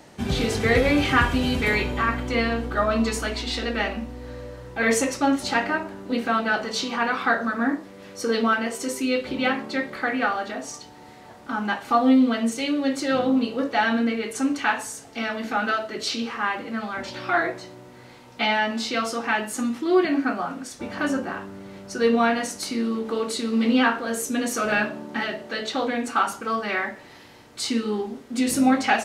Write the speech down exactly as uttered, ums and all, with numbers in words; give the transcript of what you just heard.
She was very, very happy, very active, growing just like she should have been. At our six-month checkup, we found out that she had a heart murmur, so they wanted us to see a pediatric cardiologist. Um, that following Wednesday, we went to meet with them and they did some tests, and we found out that she had an enlarged heart, and she also had some fluid in her lungs because of that. So they wanted us to go to Minneapolis, Minnesota, at the Children's Hospital there to do some more tests.